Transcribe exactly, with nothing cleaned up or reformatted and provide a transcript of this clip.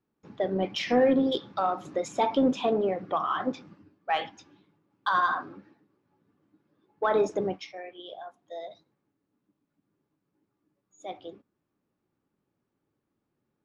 the maturity of the second ten-year bond, right? Um, what is the maturity of the second